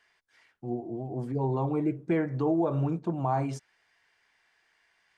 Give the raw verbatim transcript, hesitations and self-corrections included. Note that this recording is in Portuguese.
O, o, o violão, ele perdoa muito mais